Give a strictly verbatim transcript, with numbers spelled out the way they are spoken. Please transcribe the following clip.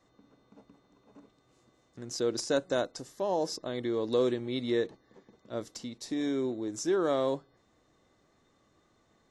And so to set that to false, I do a load immediate of T two with zero,